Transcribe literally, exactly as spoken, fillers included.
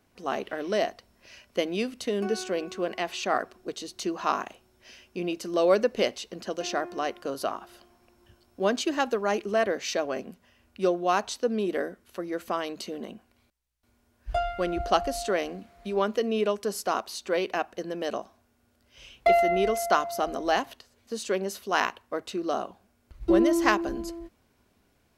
light are lit. Then you've tuned the string to an F sharp, which is too high. You need to lower the pitch until the sharp light goes off. Once you have the right letter showing, you'll watch the meter for your fine tuning. When you pluck a string, you want the needle to stop straight up in the middle. If the needle stops on the left, the string is flat or too low. When this happens,